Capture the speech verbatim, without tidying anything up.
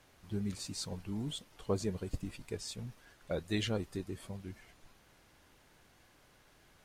deux mille six cent douze, troisième rectification, a déjà été défendu.